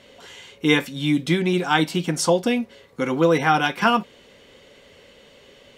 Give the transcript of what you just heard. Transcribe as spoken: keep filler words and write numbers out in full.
If you do need I T consulting, go to willie howe dot com.